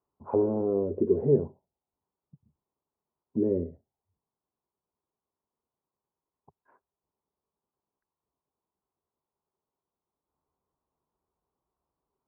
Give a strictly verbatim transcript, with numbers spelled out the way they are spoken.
하기도 해요. 네.